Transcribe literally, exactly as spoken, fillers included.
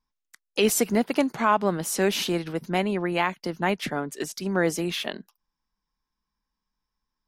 A significant problem associated with many reactive nitrones is dimerization.